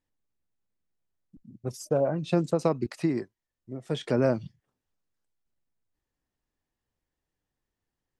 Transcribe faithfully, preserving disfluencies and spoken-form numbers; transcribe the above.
بس عين شمس أصعب بكتير، ما فيهاش كلام.